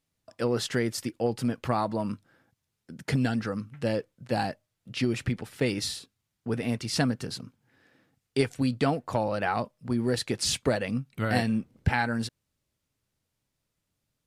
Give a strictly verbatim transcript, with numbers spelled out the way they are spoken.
illustrates the ultimate problem, the conundrum that that Jewish people face with anti-Semitism. If we don't call it out, we risk it spreading right. and patterns